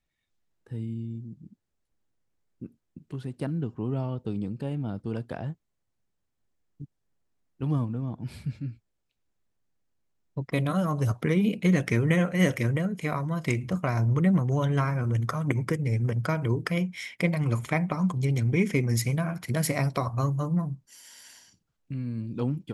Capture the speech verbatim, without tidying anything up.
thì tôi sẽ tránh được rủi ro từ những cái mà tôi đã kể. Đúng không, đúng không? Ok, nói ông thì hợp lý, ý là kiểu nếu ý là kiểu nếu theo ông á thì tức là nếu mà mua online mà mình có đủ kinh nghiệm, mình có đủ cái cái năng lực phán đoán cũng như nhận biết thì mình sẽ nó thì nó sẽ an toàn hơn hơn đúng không? Ừ, đúng.